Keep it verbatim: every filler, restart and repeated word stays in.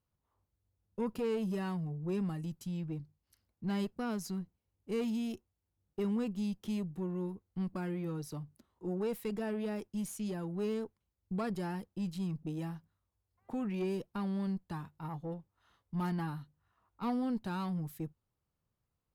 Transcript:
oke ehi ahụ wee malite iwe. N'ikpeazụ, ehi enweghị ike iburu mkparị ọzọ. O wee fegharịa isi ya wee gbajaa iji mkpi ya kụrie anwụnta ahụ, mana anwụnta ahụ fepụrụ.